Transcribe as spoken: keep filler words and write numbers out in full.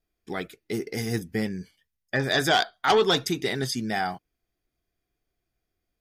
like it, it has been as as I, I would like take the N F C now.